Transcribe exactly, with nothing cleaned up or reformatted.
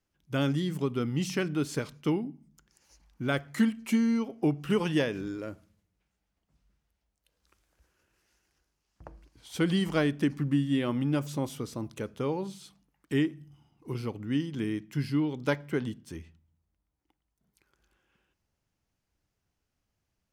d'un livre de Michel de Certeau, « La culture au pluriel ». Ce livre a été publié en mille neuf cent soixante-quatorze et aujourd'hui, il est toujours d'actualité.